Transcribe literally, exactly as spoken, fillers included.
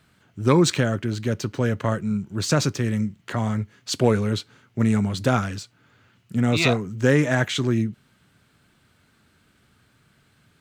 those characters get to play a part in resuscitating Kong, spoilers, when he almost dies. You know, yeah. So they actually